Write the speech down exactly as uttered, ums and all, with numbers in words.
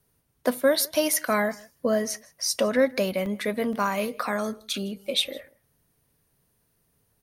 The first pace car was Stoddard-Dayton, driven by Carl G. Fisher.